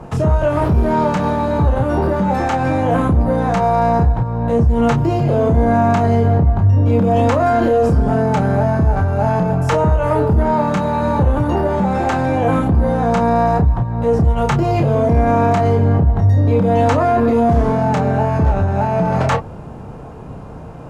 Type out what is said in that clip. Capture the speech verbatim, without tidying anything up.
So don't cry, don't cry, don't cry. It's gonna be alright. You better wear your smile. So don't cry, don't cry, don't cry. It's gonna be alright. You better wear your eyes.